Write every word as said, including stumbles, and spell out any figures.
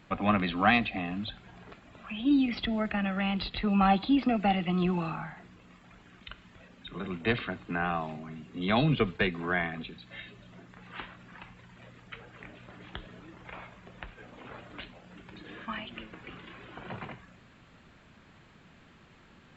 With one of his ranch hands. He used to work on a ranch, too, Mike. He's no better than you are. It's a little different now. He owns a big ranch. It's... Mike.